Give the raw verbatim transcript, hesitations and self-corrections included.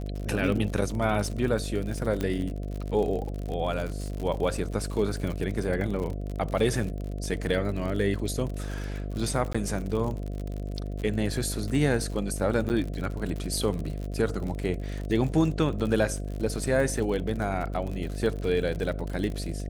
Claro, mientras más violaciones a la ley o, o, o, a, las, o, a, o a ciertas cosas que no quieren que se hagan lo aparecen, se crea una nueva ley. Justo, justo estaba pensando en eso estos días cuando estaba hablando de, de un apocalipsis zombie, ¿cierto? Como que llega un punto donde las, las sociedades se vuelven a, a unir, ¿cierto? De la, del apocalipsis.